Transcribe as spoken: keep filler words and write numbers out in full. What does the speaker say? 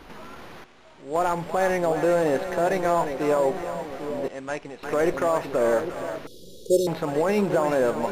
What I'm planning on doing is cutting off the oak and making it straight across there, putting some wings on it of